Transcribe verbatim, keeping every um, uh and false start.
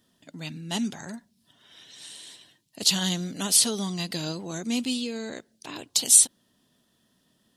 remember a time not so long ago, or maybe you're about to